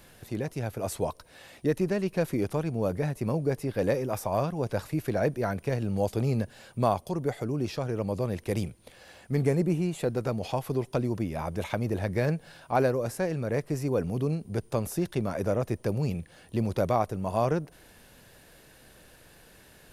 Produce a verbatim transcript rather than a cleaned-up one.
تمثيلاتها في الأسواق. يأتي ذلك في إطار مواجهة موجة غلاء الأسعار وتخفيف العبء عن كاهل المواطنين مع قرب حلول شهر رمضان الكريم. من جانبه شدد محافظ القليوبية عبد الحميد الهجان على رؤساء المراكز والمدن بالتنسيق مع إدارات التموين لمتابعة المعارض